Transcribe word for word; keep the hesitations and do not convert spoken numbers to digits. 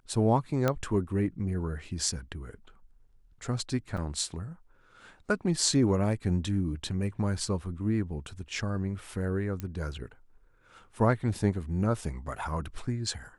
So walking up to a great mirror, he said to it, "Trusty counselor, let me see what I can do to make myself agreeable to the charming fairy of the desert, for I can think of nothing but how to please her."